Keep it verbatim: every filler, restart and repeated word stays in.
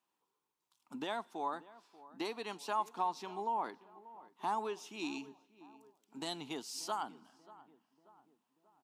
Therefore, David himself calls him Lord. How is he then his son?